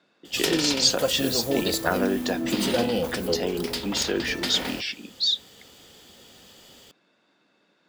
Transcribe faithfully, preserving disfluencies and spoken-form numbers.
Features such as the Allodapinae contain eusocial species.